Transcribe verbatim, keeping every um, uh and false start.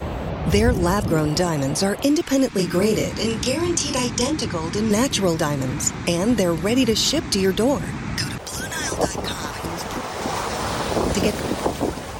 Their lab-grown diamonds are independently graded and guaranteed identical to natural diamonds, and they're ready to ship to your door. Go to Blue Nile dot com to get